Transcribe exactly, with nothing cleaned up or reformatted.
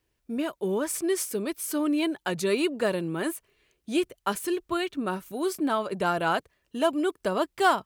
مےٚ اوس نہٕ سمِتھسونین عجٲیب گرن منٛز یتھۍ اصل پٲٹھۍ محفوظ نوادرات لبنُک توقع۔